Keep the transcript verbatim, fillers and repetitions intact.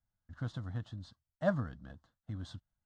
Did Christopher Hitchens ever admit he was